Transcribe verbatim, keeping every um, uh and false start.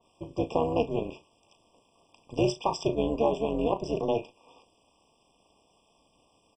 of the con leg ring. This plastic ring goes around the opposite leg.